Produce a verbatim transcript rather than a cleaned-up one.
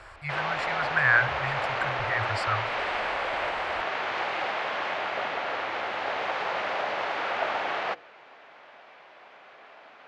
Even when she was mad, Nancy couldn't behave herself.